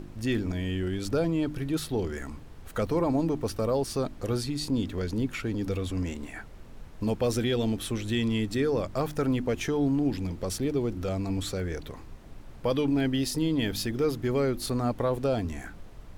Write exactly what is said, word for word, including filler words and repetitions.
отдельное ее издание предисловием, в котором он бы постарался разъяснить возникшее недоразумение. Но по зрелом обсуждении дела автор не почел нужным последовать данному совету. Подобные объяснения всегда сбиваются на оправдание.